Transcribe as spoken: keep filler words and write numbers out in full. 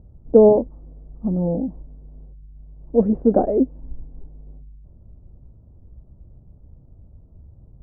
と、あの、オフィス街